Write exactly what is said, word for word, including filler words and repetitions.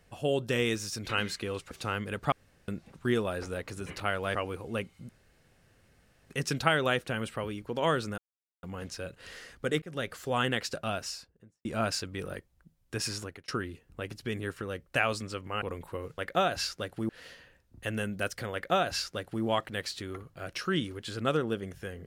a whole day is in time scales per time, and it probably doesn't realize that because its entire life probably like its entire lifetime is probably equal to ours in that mindset. But it could like fly next to us and see us and be like, this is like a tree, like it's been here for like thousands of miles, quote unquote, like us, like we, and then that's kind of like us, like we walk next to a tree, which is another living thing.